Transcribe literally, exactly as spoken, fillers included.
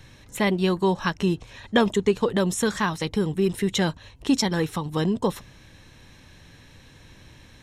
San Diego, Hoa Kỳ, đồng chủ tịch hội đồng sơ khảo giải thưởng VinFuture khi trả lời phỏng vấn của